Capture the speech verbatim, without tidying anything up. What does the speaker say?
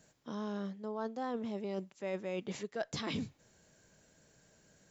Ah, no wonder I'm having a very very difficult time.